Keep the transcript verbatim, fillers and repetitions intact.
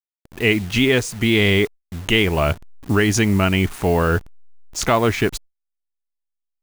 a G S B A gala raising money for scholarships